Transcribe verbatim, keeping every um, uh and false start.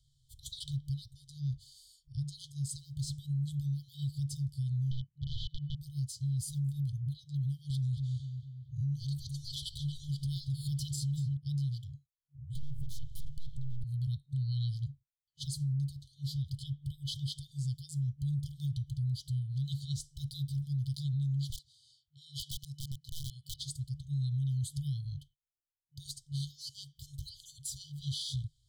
Что ж, понятное дело, одежда сама по себе не была моей хотелкой, но операции и сам выбор были для меня важны. Но это не значит, что не нужно хотеть себе одежду. Я вообще терпеть не могу выбирать новую одежду. Сейчас вот Декатлон уже такие привычные штаны заказывают по интернету, потому что на них есть такие карманы, какие мне нужны, и что-то такое качество, которые меня устраивают. То есть желание контролировать свои вещи